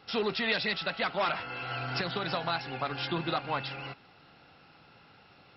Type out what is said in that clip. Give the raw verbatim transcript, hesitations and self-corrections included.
Zulu, tire a gente daqui agora. Sensores ao máximo para o distúrbio da ponte.